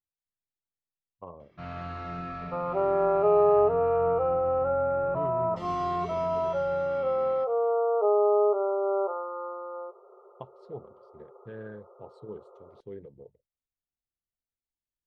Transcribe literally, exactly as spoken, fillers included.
はい。うんうんうん。なるほど。あ、そうなんですね。へえ、あ、すごいです。ちゃんとそういうのも。